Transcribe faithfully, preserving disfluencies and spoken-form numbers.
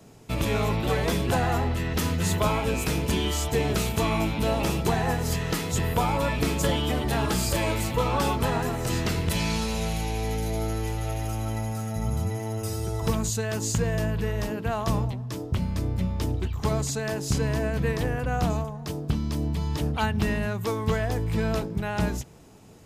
Your great love, as far as the east is from the west, so far have we taken our steps from us. The cross has said it all. The cross has said it all. I never recognized